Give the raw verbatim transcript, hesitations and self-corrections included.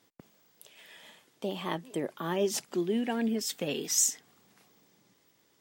They have their eyes glued on his face.